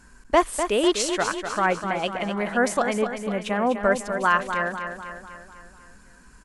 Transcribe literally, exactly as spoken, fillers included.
Beth stage struck, cried Meg, and the rehearsal ended in a general burst of laughter.